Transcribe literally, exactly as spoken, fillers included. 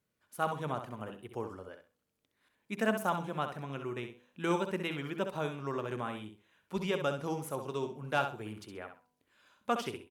സാമൂഹ്യ മാധ്യമങ്ങളിൽ ഇപ്പോഴുള്ളത്. ഇത്തരം സാമൂഹ്യ മാധ്യമങ്ങളിലൂടെ ലോകത്തിന്റെ വിവിധ ഭാഗങ്ങളിലുള്ളവരുമായി പുതിയ ബന്ധവും സൗഹൃദവും ഉണ്ടാക്കുകയും ചെയ്യാം. പക്ഷേ